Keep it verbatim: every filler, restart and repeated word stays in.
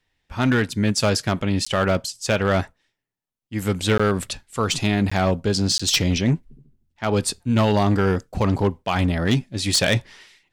hundreds of mid-sized companies, startups, et cetera. You've observed firsthand how business is changing, how it's no longer quote unquote binary, as you say.